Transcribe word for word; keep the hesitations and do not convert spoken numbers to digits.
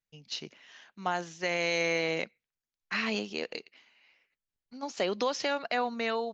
Gente, mas é. Ai, eu- eu- não sei, o doce é, é o meu